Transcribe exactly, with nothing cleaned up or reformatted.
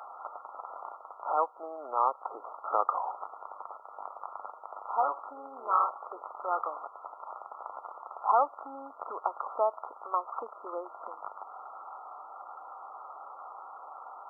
Help me not to struggle. Help me not to struggle. Help me to accept my situation.